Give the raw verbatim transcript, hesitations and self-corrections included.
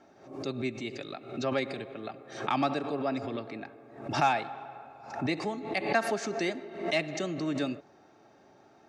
তাকবীর দিয়ে ফেললাম, জবাই করে ফেললাম। আমাদের কোরবানি হলো কিনা? ভাই দেখুন, একটা পশুতে একজন দুজন